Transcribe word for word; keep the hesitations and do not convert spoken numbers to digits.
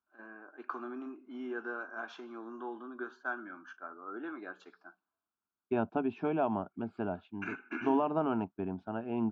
e, ekonominin iyi ya da her şeyin yolunda olduğunu göstermiyormuş galiba. Öyle mi gerçekten? Ya tabii şöyle ama mesela şimdi dolardan örnek vereyim sana en